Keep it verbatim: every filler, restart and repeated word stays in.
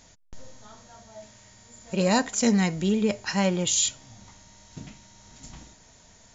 реакция на билли айлиш